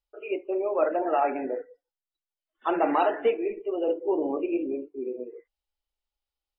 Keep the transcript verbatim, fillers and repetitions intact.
எத்தனையோ வருடங்கள் ஆகின்றது. அந்த மரத்தை வீழ்த்துவதற்கு ஒரு நொடியில் வீழ்த்துகிறது.